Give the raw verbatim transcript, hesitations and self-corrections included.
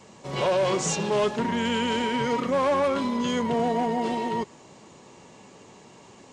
Посмотри раннему